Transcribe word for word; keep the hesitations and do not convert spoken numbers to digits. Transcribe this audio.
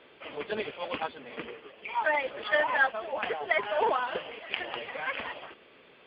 我真的有说过他是美女。对，真的，我是在说谎。